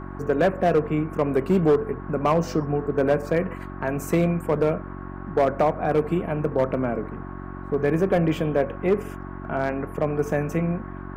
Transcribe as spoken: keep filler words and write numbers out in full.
the left arrow key from the keyboard, it, the mouse should move to the left side, and same for the top arrow key and the bottom arrow key. So there is a condition that if, and from the sensing